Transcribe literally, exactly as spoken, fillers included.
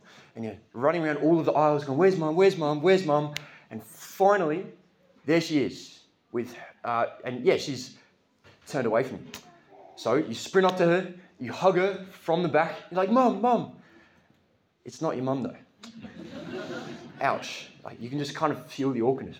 And you're running around all of the aisles going, where's mum, where's mum, where's mum? And finally, there she is. With, uh, and yeah, she's turned away from you. So you sprint up to her, you hug her from the back. You're like, mum, mum. It's not your mum though. Ouch. Like you can just kind of feel the awkwardness.